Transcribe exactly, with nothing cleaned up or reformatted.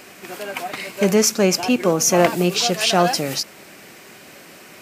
The displaced people set up makeshift shelters.